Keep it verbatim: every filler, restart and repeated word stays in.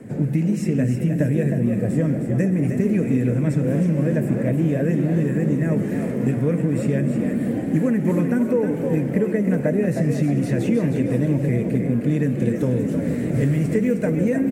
Utilice las distintas vías de comunicación del Ministerio y de los demás organismos, de la Fiscalía, del M U D E, del I N A U, del Poder Judicial. Y bueno, y por lo tanto, eh, creo que hay una tarea de sensibilización que tenemos que, que cumplir entre todos. El Ministerio también